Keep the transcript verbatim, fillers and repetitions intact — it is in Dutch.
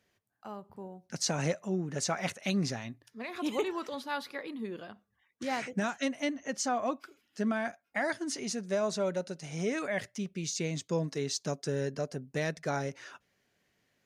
Oh, cool. Dat zou, heel, oh, dat zou echt eng zijn. Wanneer gaat Hollywood ons nou eens een keer inhuren? Ja, dit... Nou, en, en het zou ook... Maar ergens is het wel zo dat het heel erg typisch James Bond is... dat de, dat de bad guy